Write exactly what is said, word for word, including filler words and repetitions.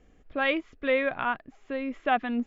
Place blue at C seven